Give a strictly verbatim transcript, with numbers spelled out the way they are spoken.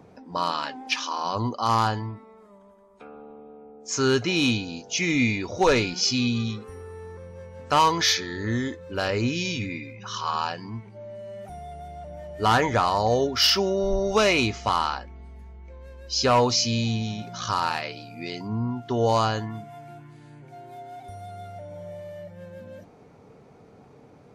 满长安。此地聚会兮，当时雷雨寒。兰饶书未返，萧兮海云端。